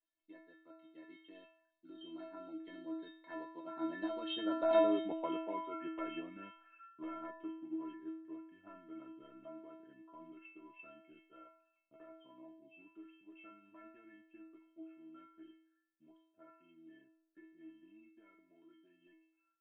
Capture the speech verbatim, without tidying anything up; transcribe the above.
از افراطی‌گری که لزوما هم ممکنه مورد توافق همه نباشه و به علاوه مخالف آزادی بیانه و حتی گروه‌های افراطی هم به نظر من باید امکان داشته باشن که در رسانه‌ها حضور داشته باشن، مگر اینکه به خشونت مستقیم فعلی در مورد یک